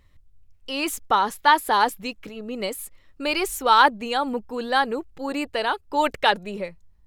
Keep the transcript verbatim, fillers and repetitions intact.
ਇਸ ਪਾਸਤਾ ਸਾਸ ਦੀ ਕ੍ਰੀਮੀਨੈੱਸ ਮੇਰੇ ਸੁਆਦ ਦੀਆਂ ਮੁਕੁਲਾਂ ਨੂੰ ਪੂਰੀ ਤਰ੍ਹਾਂ ਕੋਟ ਕਰਦੀ ਹੈ।